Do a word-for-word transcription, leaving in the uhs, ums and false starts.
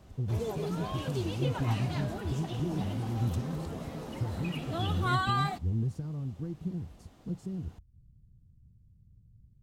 You'll miss out on great carrots like Sandra.